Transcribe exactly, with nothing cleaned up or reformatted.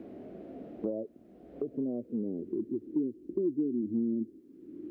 But it's an awesome knife. It just feels so good in hand.